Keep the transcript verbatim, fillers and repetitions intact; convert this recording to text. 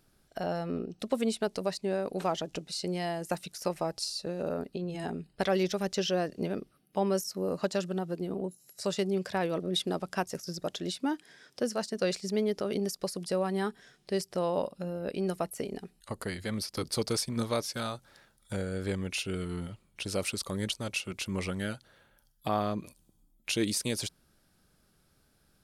Tu powinniśmy na to właśnie uważać, żeby się nie zafiksować i nie paraliżować się, że nie wiem, pomysł chociażby nawet nie wiem, w sąsiednim kraju, albo byliśmy na wakacjach, coś zobaczyliśmy, to jest właśnie to, jeśli zmienię to inny sposób działania, to jest to innowacyjne. Okej, okay, wiemy co to, co to jest innowacja, wiemy czy, czy zawsze jest konieczna, czy, czy może nie, a czy istnieje coś